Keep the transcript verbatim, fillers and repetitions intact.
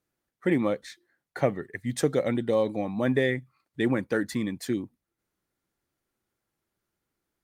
pretty much covered. If you took an underdog on Monday, they went thirteen and two.